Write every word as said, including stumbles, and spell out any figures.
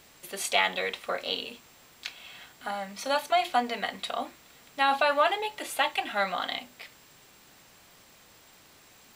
the standard for A. Um, so that's my fundamental. Now if I want to make the second harmonic,